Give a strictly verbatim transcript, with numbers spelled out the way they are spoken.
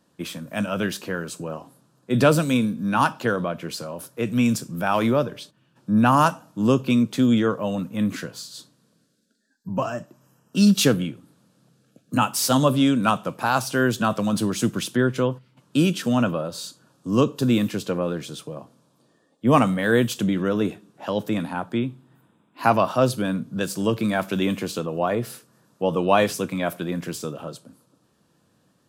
and others care as well. It doesn't mean not care about yourself. It means value others, not looking to your own interests. But each of you, not some of you, not the pastors, not the ones who are super spiritual, each one of us look to the interest of others as well. You want a marriage to be really healthy and happy? Have a husband that's looking after the interest of the wife while the wife's looking after the interest of the husband.